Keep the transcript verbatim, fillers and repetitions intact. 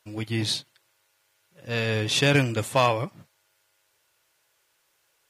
which is uh, sharing the power